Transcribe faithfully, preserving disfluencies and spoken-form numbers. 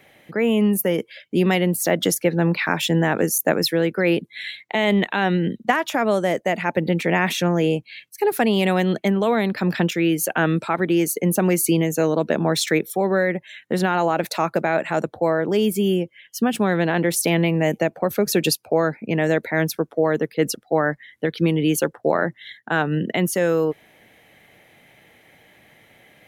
grains, that you might instead just give them cash. And that was, that was really great. And um, that travel that that happened internationally, it's kind of funny, you know, in, in lower income countries, um, poverty is in some ways seen as a little bit more straightforward. There's not a lot of talk about how the poor are lazy. It's much more of an understanding that, that poor folks are just poor. You know, their parents were poor, their kids are poor, their communities are poor. Um, and so